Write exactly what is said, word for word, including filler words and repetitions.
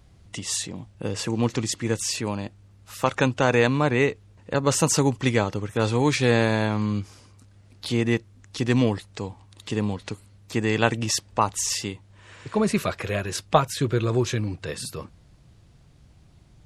Eh, seguo molto l'ispirazione. Far cantare Emma Re è abbastanza complicato perché la sua voce um, chiede, chiede molto, chiede molto, chiede larghi spazi. E come si fa a creare spazio per la voce in un testo?